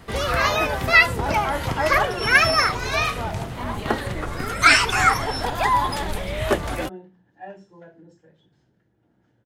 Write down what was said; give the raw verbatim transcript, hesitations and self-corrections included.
And school administration.